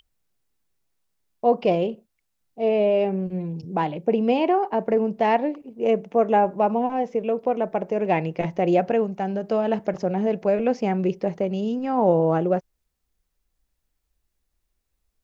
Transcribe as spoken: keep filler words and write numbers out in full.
Ok. Em, vale, primero a preguntar eh, por la, vamos a decirlo por la parte orgánica, estaría preguntando a todas las personas del pueblo si han visto a este niño o algo